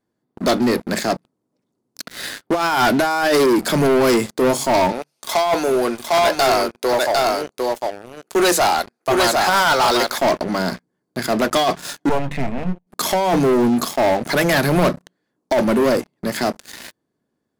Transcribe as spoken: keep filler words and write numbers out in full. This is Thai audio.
.เน็ต นะครับว่าได้ขโมยตัวของข้อมูลข้อมูลตัวของตัวของผู้โดยสารประมาณห้าล้านเรคคอร์ดออกมานะครับแล้วก็รวมถึงข้อมูลของพนักงานทั้งหมดออกมาด้วยนะครับ